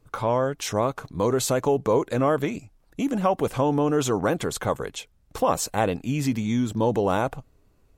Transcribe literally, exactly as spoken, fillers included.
Car, truck, motorcycle, boat, and R V. Even help with homeowners or renters coverage. Plus, add an easy-to-use mobile app.